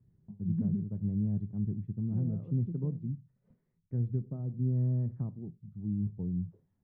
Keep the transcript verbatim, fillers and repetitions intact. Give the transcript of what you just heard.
říká, že to tak není, já říkám, že už je to mnohem lepší, než to bylo dřív. Každopádně chápu tvůj point.